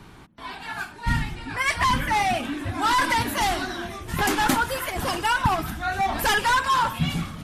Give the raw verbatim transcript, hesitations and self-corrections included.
¡Métanse! ¡Guárdense! ¡Salgamos, dice! ¡Salgamos! ¡Salgamos!